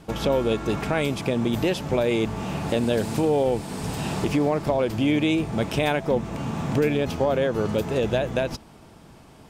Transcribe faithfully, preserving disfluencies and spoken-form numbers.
So that the trains can be displayed in their full, if you want to call it beauty, mechanical brilliance, whatever, but that that's